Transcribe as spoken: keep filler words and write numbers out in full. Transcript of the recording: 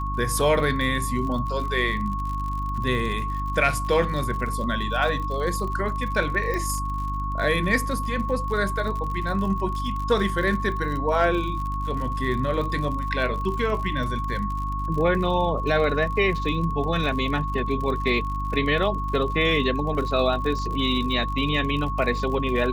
desórdenes y un montón de, de trastornos de personalidad y todo eso, creo que tal vez en estos tiempos pueda estar opinando un poquito diferente, pero igual como que no lo tengo muy claro. ¿Tú qué opinas del tema? Bueno, la verdad es que estoy un poco en la misma que tú, porque primero creo que ya hemos conversado antes y ni a ti ni a mí nos parece buena idea el